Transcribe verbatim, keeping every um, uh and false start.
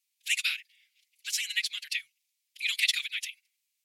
Think about it. Let's say in the next month or two, you don't catch COVID nineteen.